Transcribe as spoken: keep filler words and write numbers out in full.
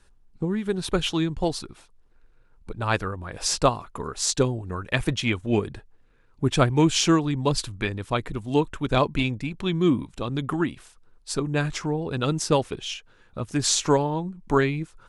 nor even especially impulsive. But neither am I a stock or a stone or an effigy of wood, which I most surely must have been if I could have looked without being deeply moved on the grief, so natural and unselfish, of this strong, brave,